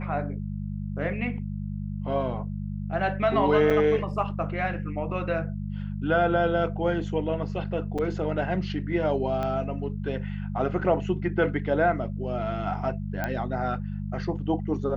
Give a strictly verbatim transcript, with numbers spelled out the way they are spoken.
حاجه، فاهمني؟ اه. انا اتمنى والله ان انا اكون و نصحتك يعني في الموضوع ده. لا لا لا كويس والله، نصيحتك كويسة وأنا همشي بيها. وأنا مت... على فكرة مبسوط جدا بكلامك، وهت... يعني ه- هشوف دكتور زي